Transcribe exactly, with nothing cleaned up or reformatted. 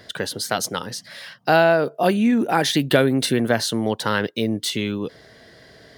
Christmas. That's nice. Uh, are you actually going to invest some more time into